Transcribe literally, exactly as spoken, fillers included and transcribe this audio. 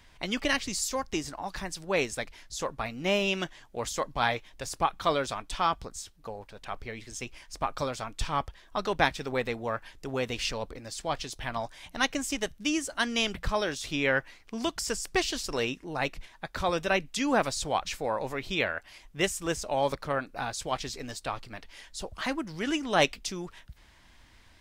And you can actually sort these in all kinds of ways, like sort by name or sort by the spot colors on top. Let's go to the top here. You can see spot colors on top. I'll go back to the way they were, the way they show up in the swatches panel. And I can see that these unnamed colors here look suspiciously like a color that I do have a swatch for over here. This lists all the current uh, swatches in this document. So I would really like to